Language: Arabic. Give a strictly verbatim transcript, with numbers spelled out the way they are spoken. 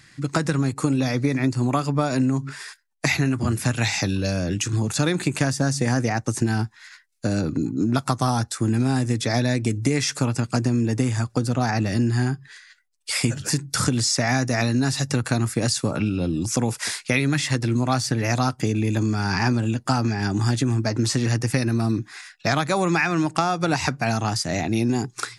بقدر ما يكون اللاعبين عندهم رغبة إنه إحنا نبغى نفرح الجمهور. ترى يمكن كأس آسيا هذه عطتنا لقطات ونماذج على قديش كرة القدم لديها قدرة على إنها تدخل السعادة على الناس حتى لو كانوا في أسوأ الظروف. يعني مشهد المراسل العراقي اللي لما عمل اللقاء مع مهاجمهم بعد ما سجل هدفين أمام العراق، أول ما عمل مقابلة حب على رأسه، يعني إنه